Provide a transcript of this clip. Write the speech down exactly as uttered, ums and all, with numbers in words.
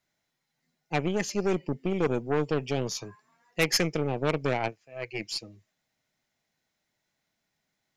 Había sido el pupilo de Walter Johnson, ex entrenador de Althea Gibson.